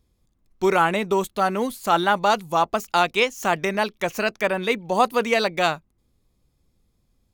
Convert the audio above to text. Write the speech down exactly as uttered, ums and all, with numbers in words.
ਪੁਰਾਣੇ ਦੋਸਤਾਂ ਨੂੰ ਸਾਲਾਂ ਬਾਅਦ ਵਾਪਸ ਆ ਕੇ ਸਾਡੇ ਨਾਲ ਕਸਰਤ ਕਰਨ ਲਈ ਬਹੁਤ ਵਧੀਆ ਲੱਗਾ।